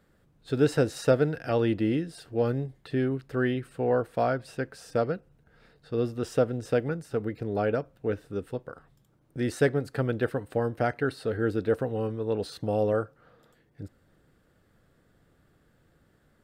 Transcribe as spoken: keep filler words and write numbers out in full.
So this has seven L E Ds, one, two, three, four, five, six, seven. So those are the seven segments that we can light up with the flipper. These segments come in different form factors. So here's a different one, a little smaller.